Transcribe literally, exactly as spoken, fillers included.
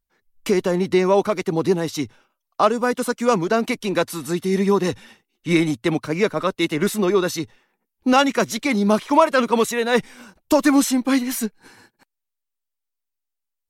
携帯に電話をかけても出ないし、アルバイト先は無断欠勤が続いているようで、家に行っても鍵がかかっていて留守のようだし、何か事件に巻き込まれたのかもしれない。とても心配です。